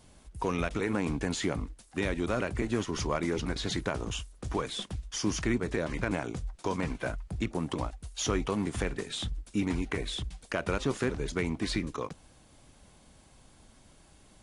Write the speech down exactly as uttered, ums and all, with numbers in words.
Con la plena intención de ayudar a aquellos usuarios necesitados. Pues, suscríbete a mi canal, comenta, y puntúa. Soy Tony Ferdes, y mi nick es Catracho Ferdes veinticinco.